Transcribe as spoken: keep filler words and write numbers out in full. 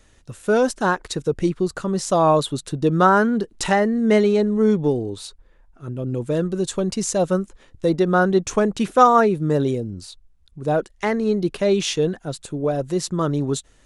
The first act of the People's Commissars was to demand ten million rubles, and on November the twenty-seventh they demanded twenty-five millions, without any indication as to where this money was